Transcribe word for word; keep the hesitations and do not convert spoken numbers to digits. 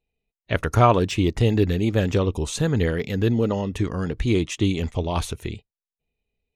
After college, he attended an evangelical seminary and then went on to earn a P H D in philosophy.